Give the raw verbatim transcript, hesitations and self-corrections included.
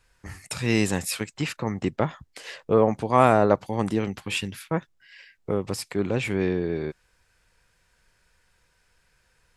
Très instructif comme débat. Euh, on pourra l'approfondir une prochaine fois euh, parce que là, je vais